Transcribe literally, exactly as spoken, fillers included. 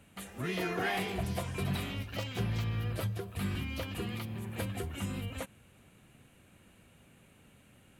Rearrange.